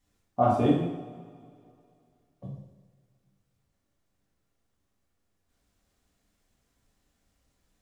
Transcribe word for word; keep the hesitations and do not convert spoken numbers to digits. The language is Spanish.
Ah, sí.